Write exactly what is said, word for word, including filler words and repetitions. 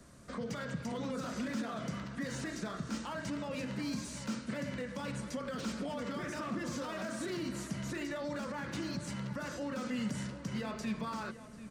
Komet verursacht Lindern, wir sindern, alte neue Beats, trennen den Weizen von der Spreu, Grüner Pisser, einer Seeds, Szene oder Rap Kiez, Rap oder Beats, ihr habt die Wahl.